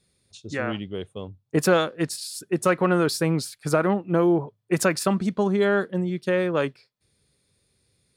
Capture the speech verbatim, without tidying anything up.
It's just yeah. a really great film. It's a it's it's like one of those things because I don't know. It's like some people here in the U K like